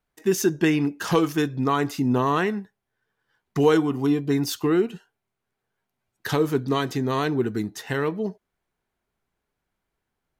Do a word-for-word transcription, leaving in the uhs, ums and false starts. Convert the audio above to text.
If this had been COVID ninety-nine, boy, would we have been screwed. COVID ninety-nine would have been terrible.